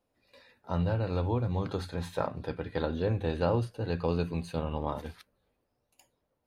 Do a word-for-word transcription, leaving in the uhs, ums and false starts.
Andare al lavoro è molto stressante perché la gente è esausta e le cose funzionano male.